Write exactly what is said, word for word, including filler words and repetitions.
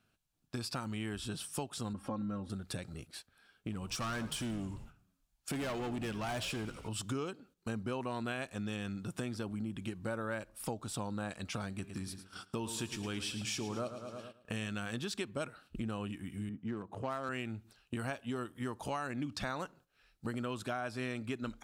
this time of year is just focusing on the fundamentals and the techniques. You know, trying to figure out what we did last year that was good and build on that, and then the things that we need to get better at, focus on that and try and get these those situations shored up and uh, and just get better. You know, you, you, you're acquiring you're ha- you're you're acquiring new talent, bringing those guys in, getting them